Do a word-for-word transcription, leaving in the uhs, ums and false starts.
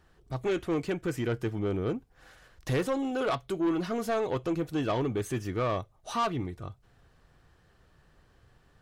박근혜 대통령 캠프에서 일할 때 보면은 대선을 앞두고는 항상 어떤 캠프들이 나오는 메시지가 화합입니다.